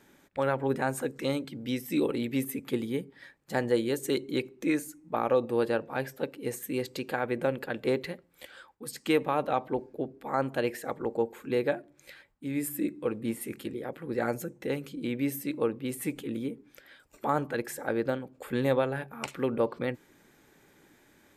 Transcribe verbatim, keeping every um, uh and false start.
और आप लोग जान सकते हैं कि बीसी और ईबीसी के लिए जान जाइए से इकतीस बारह दो हज़ार बाईस तक एससी एसटी का आवेदन का डेट है। उसके बाद आप लोग को पाँच तारीख से आप लोग को खुलेगा ईबीसी और बीसी के लिए। आप लोग जान सकते हैं कि ईबीसी और बीसी के लिए पाँच तारीख से आवेदन खुलने वाला है। आप लोग डॉक्यूमेंट